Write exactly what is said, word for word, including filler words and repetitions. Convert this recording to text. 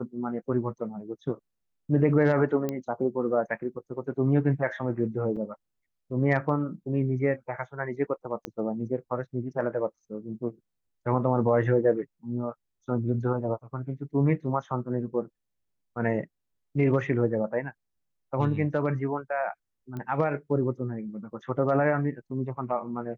মানে পরিবর্তন হয়, বুঝছো? তুমি দেখবে এভাবে তুমি চাকরি করবা, চাকরি করতে করতে তুমিও কিন্তু একসময় যুদ্ধ হয়ে যাবে। তুমি এখন তুমি নিজের দেখাশোনা নিজে করতে পারতেছো বা নিজের খরচ নিজে চালাতে পারতেছো, কিন্তু যখন তোমার বয়স হয়ে যাবে তুমিও যখন বৃদ্ধ হয়ে যাবে, তখন কিন্তু তুমি তোমার সন্তানের উপর মানে নির্ভরশীল হয়ে যাবে, তাই না? তখন হুম। কিন্তু আবার জীবনটা মানে আবার পরিবর্তন হয়ে গেল। দেখো ছোটবেলায় আমি তুমি যখন বা- মানে